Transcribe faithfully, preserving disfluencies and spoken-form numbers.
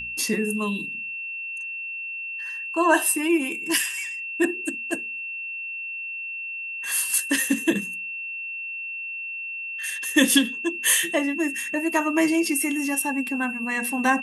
X não. Como assim? É tipo, eu ficava, mas gente, se eles já sabem que o navio vai afundar,